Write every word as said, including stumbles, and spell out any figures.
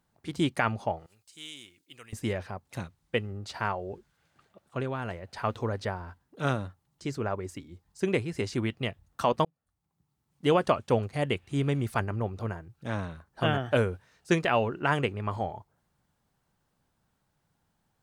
พิธีกรรมของที่อินโดนีเซียครับเป็นชาวเขาเรียกว่าอะไรอ่ะชาวโทราจาที่สุราเวสีซึ่งเด็กที่เสียชีวิตเนี่ยเขาต้องเรียกว่าเจาะจงแค่เด็กที่ไม่มีฟันน้ำนมเท่านั้นเท่านั้นเออซึ่งจะเอาร่างเด็กเนี่ยมาห่อ